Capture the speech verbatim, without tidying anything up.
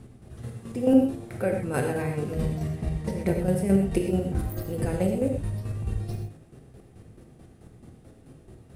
तीन कट लगाएंगे, ढक्कन से हम तीन निकालेंगे।